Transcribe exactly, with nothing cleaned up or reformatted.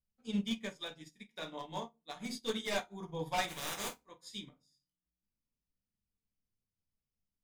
indikas la distrikta nomo, la historia urbo Vajmaro proksimas.